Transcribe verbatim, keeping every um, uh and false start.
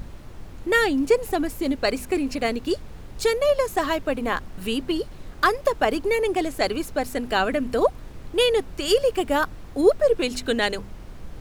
నా ఇంజిన్ సమస్యను పరిష్కరించడానికి చెన్నైలో సహాయపడిన వీపీ అంత పరిజ్ఞానం గల సర్వీస్ పర్సన్ కావడంతో నేను తేలికగా ఊపిరి పీల్చుకున్నాను.